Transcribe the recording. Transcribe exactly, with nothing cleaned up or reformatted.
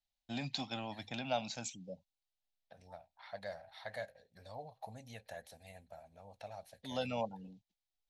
كلمته غير هو بيكلمنا عن المسلسل ده. لا، حاجة حاجة اللي هو الكوميديا بتاعت زمان بقى، اللي هو طلعت الله زكريا. ينور عليك.